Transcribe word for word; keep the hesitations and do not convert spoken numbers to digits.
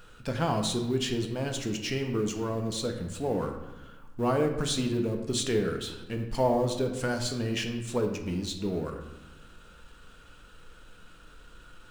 The house, in which his master's chambers were on the second floor, Ryder proceeded up the stairs and paused at Fascination Fledgeby's door.